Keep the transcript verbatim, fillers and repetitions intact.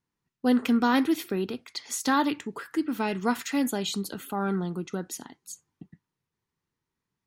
When combined with Freedict, StarDict will quickly provide rough translations of foreign language websites.